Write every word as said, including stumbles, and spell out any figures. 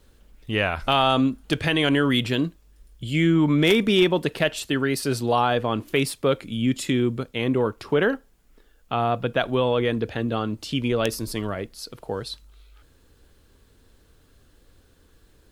Yeah. Um, depending on your region. You may be able to catch the races live on Facebook, YouTube, and or Twitter. Uh, but that will, again, depend on T V licensing rights, of course.